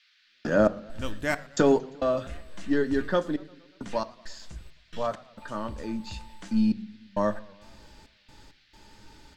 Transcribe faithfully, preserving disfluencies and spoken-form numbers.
Yeah, no doubt. So uh, your your company, Box, Box dot com, H E R